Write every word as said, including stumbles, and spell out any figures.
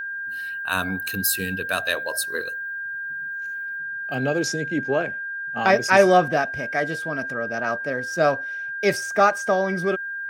um, concerned about that whatsoever. Another sneaky play. Um, I, is- I love that pick. I just want to throw that out there. So if Scott Stallings would have